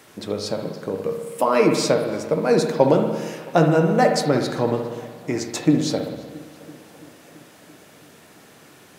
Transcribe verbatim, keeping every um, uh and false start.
into a seventh chord, but five seven is the most common, and the next most common is two seven.